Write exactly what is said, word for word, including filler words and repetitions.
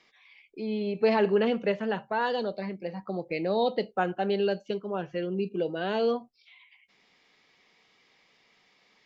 Y pues algunas empresas las pagan, otras empresas como que no, te dan también la opción como de hacer un diplomado.